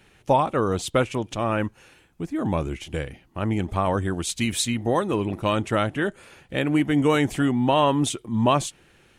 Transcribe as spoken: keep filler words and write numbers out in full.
thought or a special time with your mother today. I'm Ian Power here with Steve Seaborn, the little contractor, and we've been going through Mom's Must